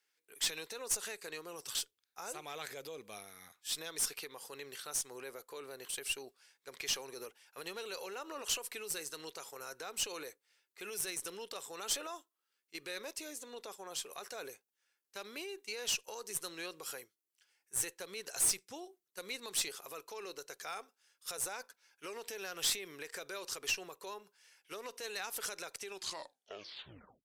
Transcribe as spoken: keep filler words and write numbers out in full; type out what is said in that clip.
כשאני נותן לו לשחק, אני אומר לו, שם מהלך גדול ב... שני המשחקים האחרונים נכנס מעולה והכל, ואני חושב שהוא גם כשעון גדול. אבל אני אומר, לעולם לא לחשוב כאילו זה ההזדמנות האחרונה. האדם שעולה, כאילו זה ההזדמנות האחרונה שלו, היא באמת היא ההזדמנות האחרונה שלו. אל תעלה. תמיד יש עוד הזדמנויות בחיים. זה תמיד, הסיפור תמיד ממשיך, אבל כל עוד אתה קם, חזק, לא נותן לאנשים לקבע אותך בשום מקום, לא נותן לאף אחד להקטין אותך.